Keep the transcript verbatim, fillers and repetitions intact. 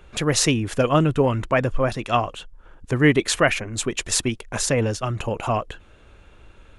to receive, though unadorned by the poetic art, the rude expressions which bespeak a sailor's untaught heart.